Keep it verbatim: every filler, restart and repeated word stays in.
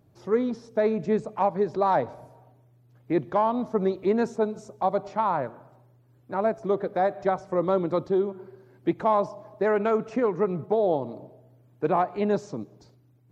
three stages of his life. He had gone from the innocence of a child. Now let's look at that just for a moment or two, because there are no children born that are innocent.